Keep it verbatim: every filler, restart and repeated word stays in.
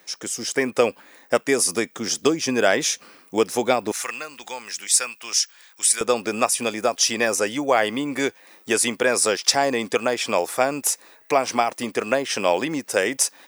Os que sustentam a tese de que os dois generais, o advogado Fernando Gomes dos Santos, o cidadão de nacionalidade chinesa Yu Aiming e as empresas China International Fund, Plasmart International Limited